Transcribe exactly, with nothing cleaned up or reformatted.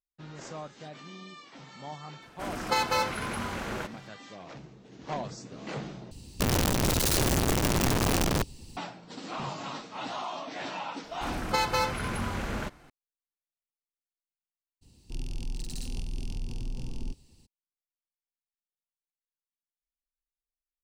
انحصار کردی ما هم پاس حرمتت را پاس داریم.